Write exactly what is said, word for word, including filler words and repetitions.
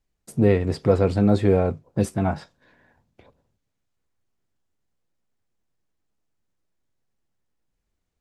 de desplazarse en la ciudad es tenaz.